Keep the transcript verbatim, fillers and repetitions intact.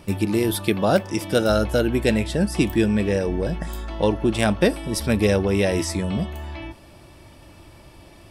के लिए। उसके बाद इसका ज़्यादातर भी कनेक्शन सीपीयू में गया हुआ है और कुछ यहाँ पे इसमें गया हुआ है आईसीयू में।